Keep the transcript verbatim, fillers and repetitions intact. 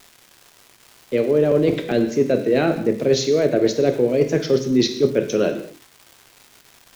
Egoera honek antzietatea, depresioa eta bestelako gaitzak sortzen dizkio pertsonari.